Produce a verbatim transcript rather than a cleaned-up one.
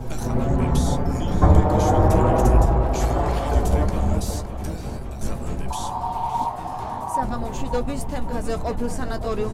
საფამულშვიდობის თემქაზე ყოფილ სანატორიუმ